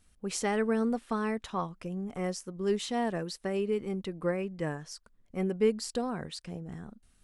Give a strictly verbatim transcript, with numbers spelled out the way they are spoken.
We sat around the fire talking as the blue shadows faded into gray dusk and the big stars came out.